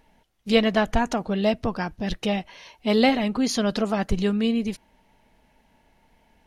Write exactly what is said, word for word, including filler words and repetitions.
Viene datato a quell'epoca perché è l'era in cui sono trovati gli ominidi